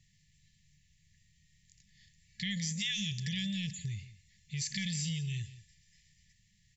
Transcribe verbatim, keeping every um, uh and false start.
Как сделать гранатный из корзины?